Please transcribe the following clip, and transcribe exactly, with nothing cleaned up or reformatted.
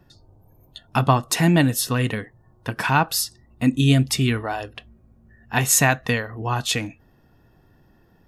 About ten minutes later, the cops and E M T arrived. I sat there watching.